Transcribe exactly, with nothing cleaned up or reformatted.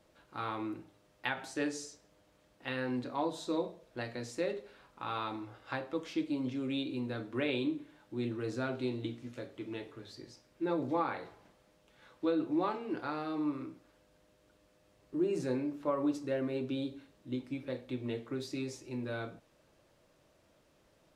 um, abscess, and also, like I said, um, hypoxic injury in the brain will result in liquefactive necrosis. Now, why? Well, one um, reason for which there may be liquefactive necrosis in the